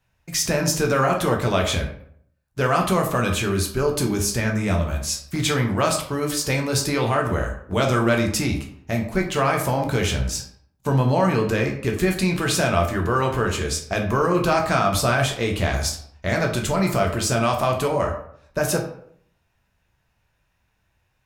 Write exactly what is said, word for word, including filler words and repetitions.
extends to their outdoor collection. Their outdoor furniture is built to withstand the elements, featuring rust-proof stainless steel hardware, weather-ready teak, and quick-dry foam cushions. For Memorial Day, get fifteen percent off your Burrow purchase at burrow dot com slash acast and up to twenty-five percent off outdoor. That's a